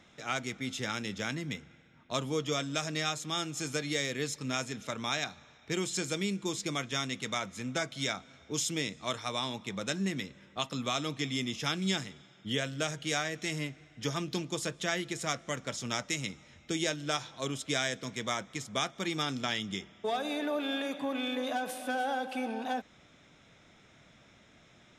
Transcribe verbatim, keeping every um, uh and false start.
आगे पीछे आने जाने में। और वो जो अल्लाह ने आसमान से जरिया रिज्क नाजिल फरमाया, फिर उससे ज़मीन को उसके मर जाने के बाद जिंदा किया, उसमें और हवाओं के बदलने में अक्ल वालों के लिए निशानियां हैं। ये अल्लाह की आयतें हैं जो हम तुमको सच्चाई के साथ पढ़कर सुनाते हैं। तो ये अल्लाह और उसकी आयतों के बाद किस बात पर ईमान लाएंगे?